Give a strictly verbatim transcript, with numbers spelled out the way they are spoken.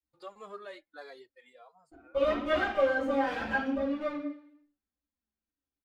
gustó mejor la, la galletería. Vamos a hacer.